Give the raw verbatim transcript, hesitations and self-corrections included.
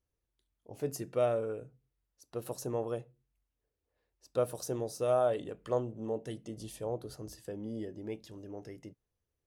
En fait, c'est pas, euh, c'est pas forcément vrai. C'est pas forcément ça. Il y a plein de mentalités différentes au sein de ces familles. Il y a des mecs qui ont des mentalités